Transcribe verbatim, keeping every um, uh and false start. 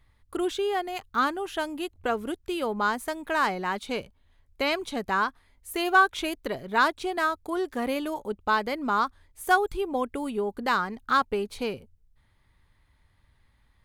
કૃષિ અને આનુષંગિક પ્રવૃત્તિઓમાં સંકળાયેલા છે, તેમ છતાં સેવા ક્ષેત્ર રાજ્યના કુલ ઘરેલુ ઉત્પાદનમાં સૌથી મોટું યોગદાન આપે છે.